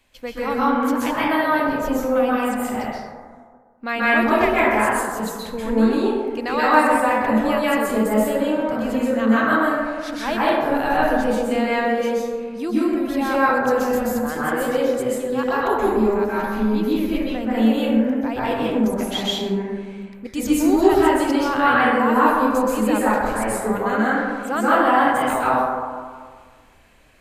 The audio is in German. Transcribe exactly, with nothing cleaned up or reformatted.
Willkommen zu einer neuen Episode Mindset. Mein heutiger Gast ist Toni, genauer gesagt Antonia Zehn-Sesseling, und diese Name schreibt und veröffentlicht sie nämlich Jugendbücher und zwanzig ist ihre Autobiografie Wie viel mein Leben bei Ebenbuch erschienen. Mit diesem Buch hat sie nicht nur einen Love-E-Books-Leserpreis gewonnen, sondern es auch